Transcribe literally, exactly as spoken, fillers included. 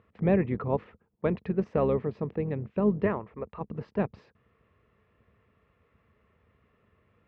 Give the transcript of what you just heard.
Merdyakov went to the cellar for something and fell down from the top of the steps.